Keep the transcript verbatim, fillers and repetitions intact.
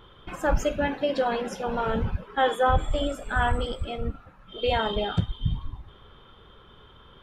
He subsequently joins Roman Harzapti's army in Bialya.